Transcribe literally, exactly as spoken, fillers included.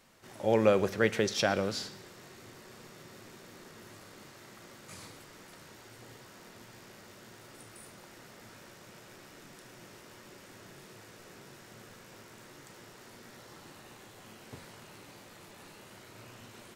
all uh, with ray traced shadows.